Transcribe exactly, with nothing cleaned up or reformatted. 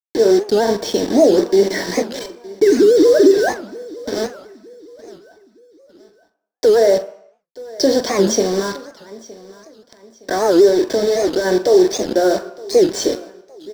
有一段题目，我记得对，就是弹琴嘛，然后有中间有段斗琴的剧情，